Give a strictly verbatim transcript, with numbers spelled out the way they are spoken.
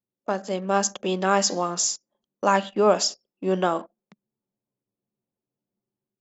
But they must be nice ones, like yours, you know.